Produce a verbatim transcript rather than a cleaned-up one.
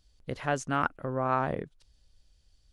It has not arrived.